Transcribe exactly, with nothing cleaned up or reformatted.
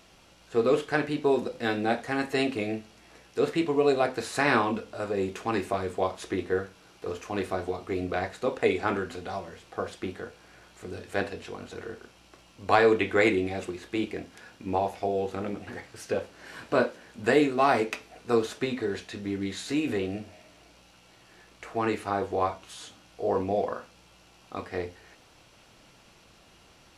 So those kind of people and that kind of thinking, those people really like the sound of a twenty-five watt speaker, those twenty-five watt greenbacks. They'll pay hundreds of dollars per speaker for the vintage ones that are biodegrading as we speak and moth holes in them and stuff. But they like those speakers to be receiving twenty-five watts or more. Okay.